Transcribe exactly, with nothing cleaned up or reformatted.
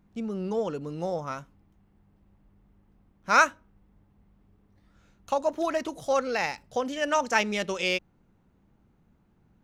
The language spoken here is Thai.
นี่มึงโง่หรือมึงโง่ฮะฮะเขาก็พูดได้ทุกคนแหละคนที่จะนอกใจเมียตัวเอง